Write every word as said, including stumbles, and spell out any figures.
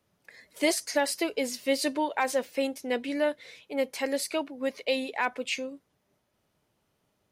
This cluster is visible as a faint nebula in a telescope with a aperture.